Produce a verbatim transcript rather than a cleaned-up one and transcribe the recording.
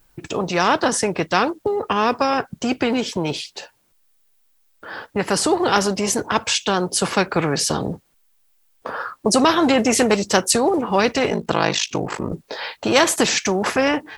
Und ja, das sind Gedanken, aber die bin ich nicht. Wir versuchen also, diesen Abstand zu vergrößern. Und so machen wir diese Meditation heute in drei Stufen. Die erste Stufe